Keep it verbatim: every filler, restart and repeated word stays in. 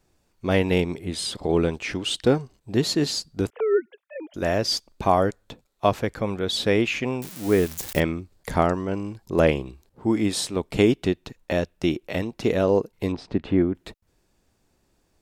My name is Roland Schuster. This is the third and last part of a conversation with M. Carmen Lane, who is located at the N T L Institute.